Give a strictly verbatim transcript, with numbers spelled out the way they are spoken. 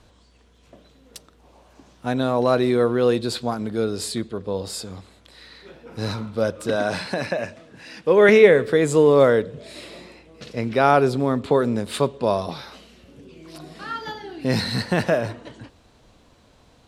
I know a lot of you are really just wanting to go to the Super Bowl, so, but, uh, but we're here, praise the Lord. And God is more important than football. Hallelujah.